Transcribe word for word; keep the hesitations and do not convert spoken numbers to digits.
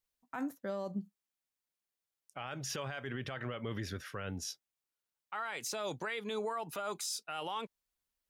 I'm thrilled. I'm so happy to be talking about movies with friends. All right, so Brave New World, folks. Uh, long